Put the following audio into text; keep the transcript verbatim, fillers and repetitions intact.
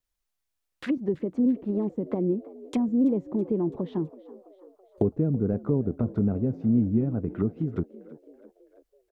Plus de sept mille clients cette année, quinze mille escomptés l'an prochain. Au terme de l'accord de partenariat signé hier avec l'Office de